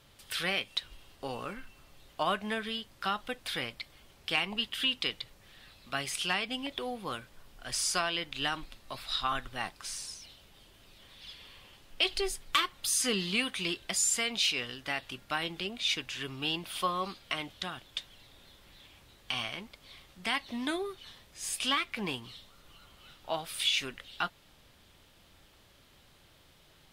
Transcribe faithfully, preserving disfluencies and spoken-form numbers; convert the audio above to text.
Thread or ordinary carpet thread can be treated by sliding it over a solid lump of hard wax. It is absolutely essential that the binding should remain firm and taut, and that no slackening off should occur.